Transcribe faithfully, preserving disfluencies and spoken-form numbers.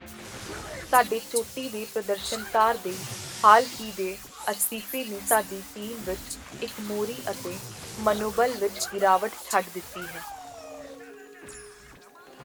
ਸਾਡੇ ਚੋਟੀ ਦੇ ਪ੍ਰਦਰਸ਼ਨਕਾਰ ਦੇ ਹਾਲ ਹੀ ਦੇ ਅਸਤੀਫੇ ਨੇ ਸਾਡੀ ਟੀਮ ਵਿੱਚ ਇੱਕ ਮੋਰੀ ਅਤੇ ਮਨੋਬਲ ਵਿੱਚ ਗਿਰਾਵਟ ਛੱਡ ਦਿੱਤੀ ਹੈ।